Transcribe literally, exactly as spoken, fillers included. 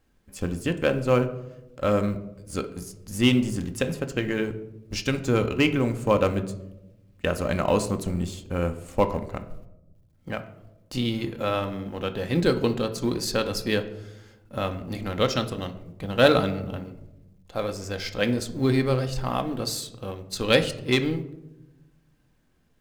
spezialisiert werden soll, ähm, so, sehen diese Lizenzverträge bestimmte Regelungen vor, damit ja, so eine Ausnutzung nicht äh, vorkommen kann. Ja, die ähm, oder der Hintergrund dazu ist ja, dass wir ähm, nicht nur in Deutschland, sondern generell ein, ein teilweise sehr strenges Urheberrecht haben, das ähm, zu Recht eben